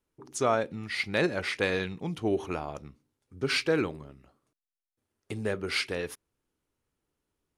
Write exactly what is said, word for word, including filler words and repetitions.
Produktseiten schnell erstellen und hochladen. Bestellungen. In der Bestellvorgang